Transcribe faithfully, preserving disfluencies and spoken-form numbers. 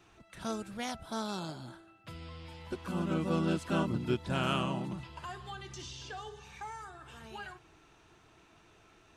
Code Rebel. The carnival is coming to town. I wanted to show her what a